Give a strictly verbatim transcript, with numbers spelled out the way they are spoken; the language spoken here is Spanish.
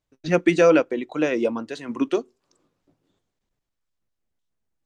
¿Se ha pillado la película de Diamantes en Bruto?